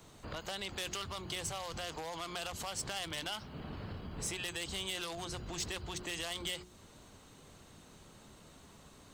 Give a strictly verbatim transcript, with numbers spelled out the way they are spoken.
पता नहीं petrol pump कैसा होता है गोवा में, मेरा फर्स्ट टाइम है ना, इसीलिए देखेंगे, लोगों से पूछते पूछते जाएंगे।